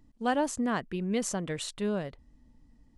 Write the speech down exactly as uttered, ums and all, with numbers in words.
Let us not be misunderstood.